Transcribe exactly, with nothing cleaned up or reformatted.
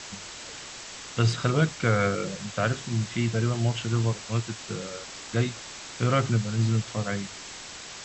بس خلي بالك، آه، انت عرفت ان في تقريبا ماتش ليفر يونايتد آه، جاي؟ ايه رايك نبقى ننزل نتفرج عليه؟